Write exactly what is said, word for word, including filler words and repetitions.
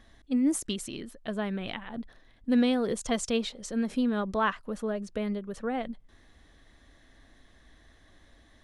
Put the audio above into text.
In this species, as I may add, the male is testaceous and the female black with legs banded with red.